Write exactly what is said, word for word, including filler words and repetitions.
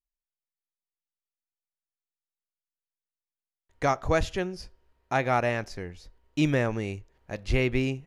Got questions? I got answers. Email me at j b